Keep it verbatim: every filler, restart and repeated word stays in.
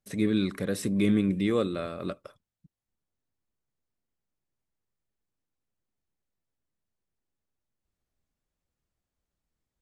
تجيب الكراسي الجيمنج دي ولا لا؟